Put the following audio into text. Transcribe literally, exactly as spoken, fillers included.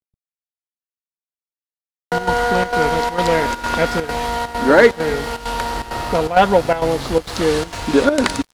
That's where they're, that's it. Great. The lateral balance looks good. Yeah.